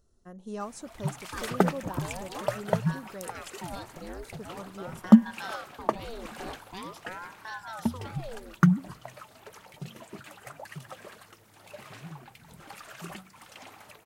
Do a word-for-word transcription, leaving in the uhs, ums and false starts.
And he also placed a pretty little basket with you know two grapes to eat there, which would be a